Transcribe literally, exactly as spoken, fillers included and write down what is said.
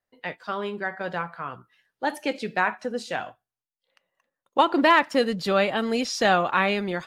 at colleen greco dot com. Let's get you back to the show. Welcome back to the Joy Unleashed Show. I am your